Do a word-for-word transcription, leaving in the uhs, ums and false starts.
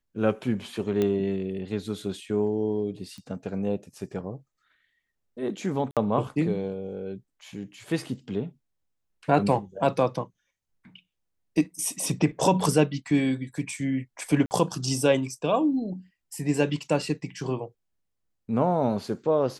la pub sur les réseaux sociaux, les sites internet, et cetera. Et tu vends ta Ok. marque, euh, tu, tu fais ce qui te plaît comme Attends, design. attends, attends. Et C'est c'est tes propres habits que, que tu, tu fais le propre design, et cetera. Ou c'est des habits que tu achètes et que tu revends? Non, c'est pas,